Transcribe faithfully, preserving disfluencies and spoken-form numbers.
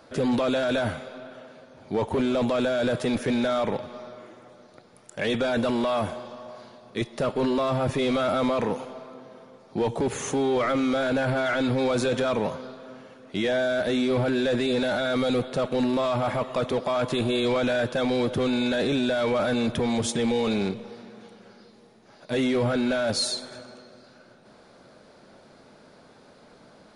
ضلالة وكل ضلالة في النار. عباد الله، اتقوا الله فيما أمر وكفوا عما نهى عنه وزجر. يا أيها الذين آمنوا اتقوا الله حق تقاته ولا تموتن إلا وأنتم مسلمون. أيها الناس،